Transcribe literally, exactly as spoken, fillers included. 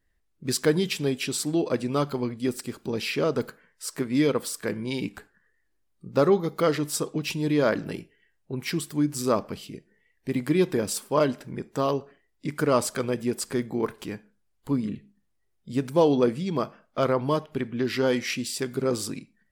Бесконечное число одинаковых детских площадок, скверов, скамеек. Дорога кажется очень реальной. Он чувствует запахи. Перегретый асфальт, металл и краска на детской горке. Пыль. Едва уловимо аромат приближающейся грозы.